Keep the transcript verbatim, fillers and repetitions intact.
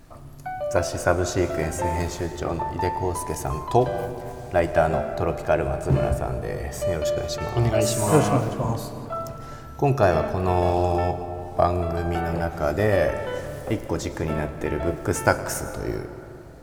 雑誌サブシークエンス編集長の井出康介さんとライターのトロピカル松村さんです。よろしくお願いします。お願いします。よろしくお願いします。今回はこの番組の中で一個軸になっているブックスタックスという